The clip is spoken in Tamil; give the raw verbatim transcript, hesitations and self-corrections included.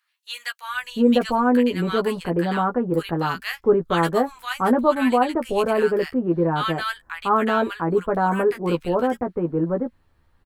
இந்த பாணி மிகவும் கடினமாக இருக்கலாம், குறிப்பாக அனுபவம் வாய்ந்த போராளிகளுக்கு எதிராக. ஆனால் அடிபடாமல் ஒரு போராட்டத்தை வெல்வது